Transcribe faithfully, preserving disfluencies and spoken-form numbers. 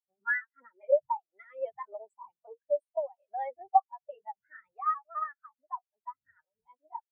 มากขนาดไม่ได้แต่งหน้าเยอะแต่ลงแสงปุ๊บคือสวยเลยซึ่งปกติแบบหายากมากค่ะที่แบบมันจะหาโรงแรมที่แบบ